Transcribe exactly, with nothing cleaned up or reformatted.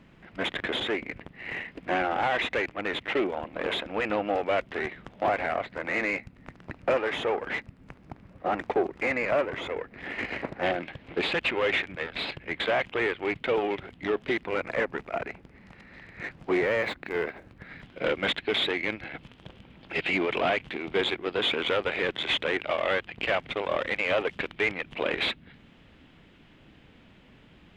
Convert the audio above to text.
Mister Khaseed. Now, our statement is true on this, and we know more about the White House than any other source, unquote, any other source. And the situation is exactly as we told your people and everybody. We asked uh, uh, Mister Khaseed if he would like to visit with us as other heads of state are at the Capitol or any other convenient place.